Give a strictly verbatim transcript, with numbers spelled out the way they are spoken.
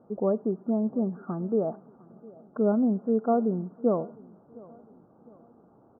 国际先进行列，革命最高领袖